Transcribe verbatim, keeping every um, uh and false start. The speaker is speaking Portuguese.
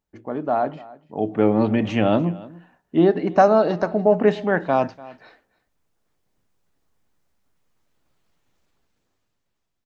de qualidade, ou pelo menos mediano, e, e tá, na- e tá com bom preço de mercado.